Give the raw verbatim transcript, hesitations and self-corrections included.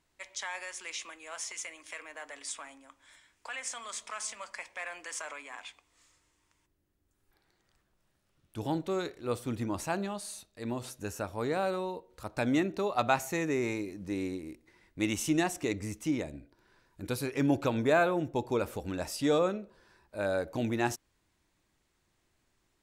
Chagas, leishmaniosis y enfermedad del sueño. ¿Cuáles son los próximos que esperan desarrollar? Durante los últimos años hemos desarrollado tratamiento a base de, de medicinas que existían. Entonces hemos cambiado un poco la formulación, uh, combinación